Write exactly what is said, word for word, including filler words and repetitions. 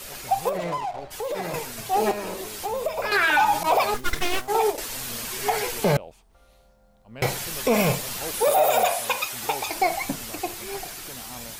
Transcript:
Mensen vinden het omhoog te kunnen aanleggen.